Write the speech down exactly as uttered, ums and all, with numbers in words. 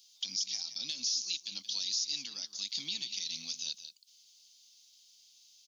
captain's cabin and sleep in a place indirectly communicating with it.